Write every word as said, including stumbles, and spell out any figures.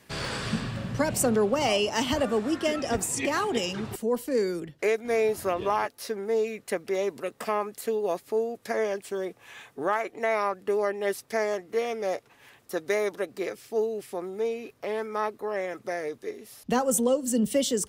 Prep's underway ahead of a weekend of scouting for food. It means a lot to me to be able to come to a food pantry right now during this pandemic to be able to get food for me and my grandbabies. That was Loaves and Fishes